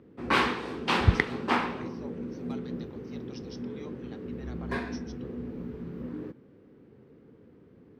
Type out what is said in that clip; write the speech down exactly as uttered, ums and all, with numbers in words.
Realizó principalmente conciertos de estudio en la primera parte de su historia.